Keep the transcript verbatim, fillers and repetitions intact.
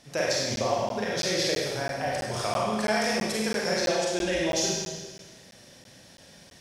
tijdens die bal. De N R C schreef dat hij eigenlijk begraven moet krijgen. En op Twitter werd hij zelfs de Nederlandse